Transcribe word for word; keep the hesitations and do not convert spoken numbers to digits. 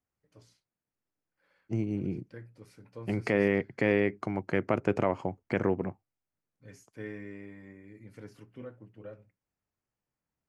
Arquitectos, ¿Y arquitectos. en Entonces, qué, este, qué, como qué parte trabajó? ¿Qué rubro? este, infraestructura cultural.